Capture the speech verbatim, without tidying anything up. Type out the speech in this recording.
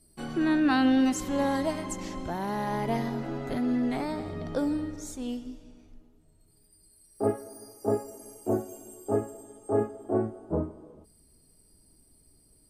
Mangas flores para obtener un sí.